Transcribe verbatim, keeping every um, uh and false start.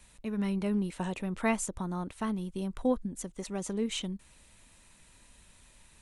It remained only for her to impress upon Aunt Fanny the importance of this resolution.